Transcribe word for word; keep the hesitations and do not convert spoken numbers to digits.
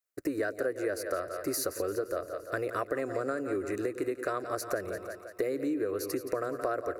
ती यात्रा जी आसता ती सफल जाता आनी आपणें मनान येवजिल्लें कितें काम आसता न्ही तेंय बी वेवस्थीतपणान पार पडटा.